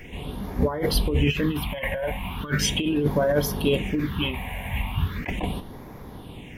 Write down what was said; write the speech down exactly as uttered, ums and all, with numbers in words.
White's position is better, but still requires careful play.